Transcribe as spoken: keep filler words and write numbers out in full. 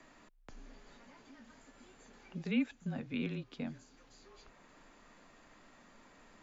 дрифт на велике